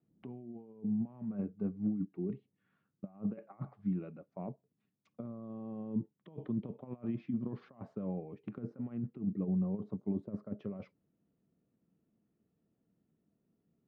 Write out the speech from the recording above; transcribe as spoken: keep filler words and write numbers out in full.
două mame de vulturi, da, de acvile de fapt, tot în total are și vreo șase ouă. Știi că se mai întâmplă uneori să folosească același